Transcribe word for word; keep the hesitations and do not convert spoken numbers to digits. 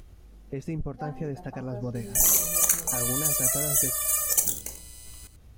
Es de importancia destacar las bodegas, algunas datadas de